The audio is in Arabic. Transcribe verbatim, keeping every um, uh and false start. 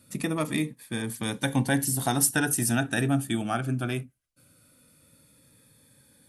دي كده بقى في ايه، في في اتاك اون تايتنز، خلاص ثلاث سيزونات تقريبا في يوم، عارف انت ليه؟